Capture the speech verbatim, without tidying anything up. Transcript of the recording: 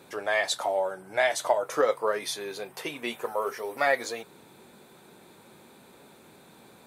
NASCAR and NASCAR truck races and T V commercials, magazines.